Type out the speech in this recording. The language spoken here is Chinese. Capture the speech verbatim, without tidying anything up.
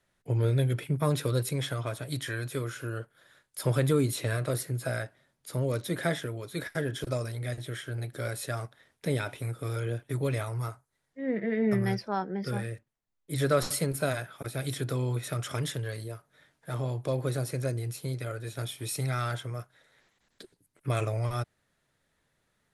我们那个乒乓球的精神好像一直就是从很久以前到现在，从我最开始我最开始知道的应该就是那个像邓亚萍和刘国梁嘛，嗯嗯嗯，没他们错没错。对，一直到现在好像一直都像传承着一样。然后包括像现在年轻一点儿的，就像许昕啊什么。